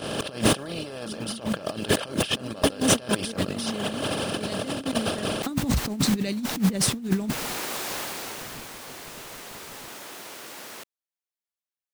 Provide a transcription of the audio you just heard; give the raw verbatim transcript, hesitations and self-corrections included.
Played three years in soccer under coach and mother Debbie Simmons. Importante de la liquidation de l'emploi.